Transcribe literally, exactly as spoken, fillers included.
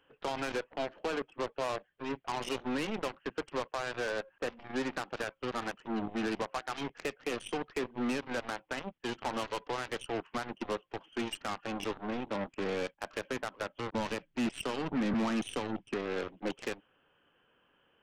ton électron froid là, qui va passer en journée. Donc, c'est ça qui va faire euh, stabiliser les températures en après-midi. Là. Il va faire quand même très, très chaud, très humide le matin. C'est juste qu'on n'aura pas un réchauffement qui va se poursuivre jusqu'en fin de journée. Donc, euh, après ça, les températures vont rester chaudes, mais moins chaudes que mercredi.